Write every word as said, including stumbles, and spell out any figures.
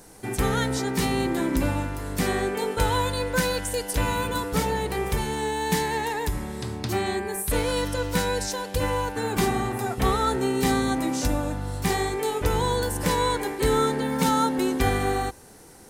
Time shall be no more, and the morning breaks eternal, bright and fair, when the saved of earth shall gather over on the other shore, and the roll is called up yonder, I'll be there.